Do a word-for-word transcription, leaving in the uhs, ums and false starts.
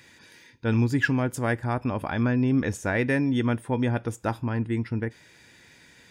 dann muss ich schon mal zwei Karten auf einmal nehmen, es sei denn, jemand vor mir hat das Dach meinetwegen schon weg.